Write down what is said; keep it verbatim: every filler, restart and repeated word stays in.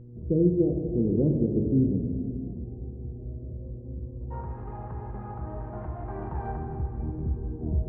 Save that for the rest of the season.